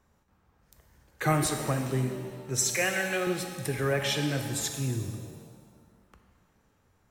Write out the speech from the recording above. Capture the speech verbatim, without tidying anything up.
Consequently, the scanner knows the direction of the skew.